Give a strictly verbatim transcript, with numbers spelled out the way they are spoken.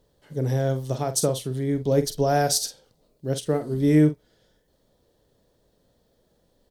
We're going to have the hot sauce review, Blake's Blast, restaurant review.